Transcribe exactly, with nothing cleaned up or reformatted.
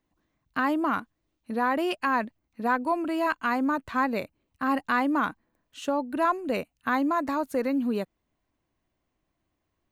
ᱟᱭᱢᱟ ᱨᱟᱹᱲᱨᱮ ᱟᱨ ᱨᱟᱜᱚᱢ ᱨᱮᱭᱟᱜ ᱟᱭᱢᱟ ᱛᱷᱟᱨ ᱨᱮ ᱟᱨ ᱟᱭᱢᱟ ᱥᱣᱚᱨᱜᱨᱟᱢ ᱨᱮ ᱟᱭᱢᱟ ᱫᱷᱟᱣ ᱥᱮᱨᱮᱧ ᱦᱩᱭ ᱟᱠᱟᱱᱟ ᱾